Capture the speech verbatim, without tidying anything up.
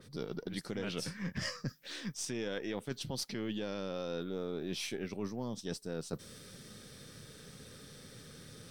de, de, du collège. C'est euh, et en fait, je pense qu'il y a, le, et je, je rejoins, il y a cette, ça.